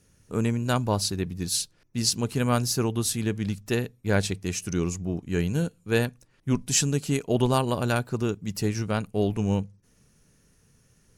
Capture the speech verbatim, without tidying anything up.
öneminden bahsedebiliriz. Biz Makine Mühendisleri Odası ile birlikte gerçekleştiriyoruz bu yayını ve yurt dışındaki odalarla alakalı bir tecrüben oldu mu?